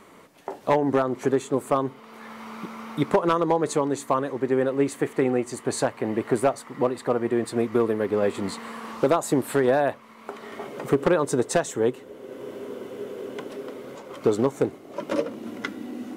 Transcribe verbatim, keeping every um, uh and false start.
own brand traditional fan. You put an anemometer on this fan, it will be doing at least fifteen litres per second, because that's what it's got to be doing to meet building regulations. But that's in free air. If we put it onto the test rig, it does nothing.